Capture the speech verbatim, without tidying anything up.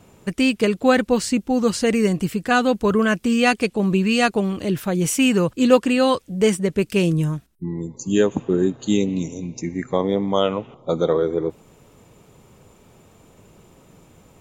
que el cuerpo sí pudo ser identificado por una tía que convivía con el fallecido y lo crió desde pequeño. Mi tía fue quien identificó a mi hermano a través de los